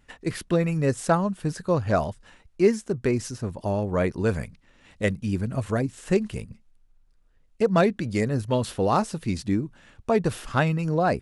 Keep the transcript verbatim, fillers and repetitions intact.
explaining that sound physical health is the basis of all right living, and even of right thinking. It might begin, as most philosophies do, by defining life,